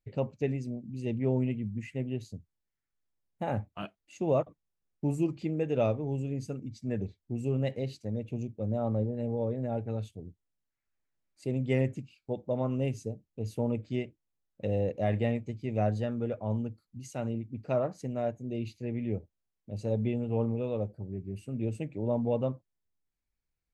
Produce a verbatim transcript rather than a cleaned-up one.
Kapitalizm bize bir oyunu gibi düşünebilirsin. Ha, A- şu var. Huzur kimdedir abi? Huzur insanın içindedir. Huzur ne eşle, ne çocukla, ne anayla, ne babayla, ne arkadaşla olur. Senin genetik kodlaman neyse ve sonraki e, ergenlikteki vereceğin böyle anlık bir saniyelik bir karar senin hayatını değiştirebiliyor. Mesela birini rol model olarak kabul ediyorsun. Diyorsun ki ulan bu adam